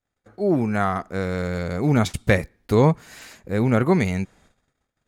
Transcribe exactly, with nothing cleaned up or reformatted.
una, eh, un aspetto, eh, un argomento